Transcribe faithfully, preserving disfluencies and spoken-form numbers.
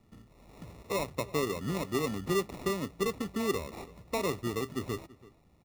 Esta foi a minha demo de execução estruturas para as diretrizes.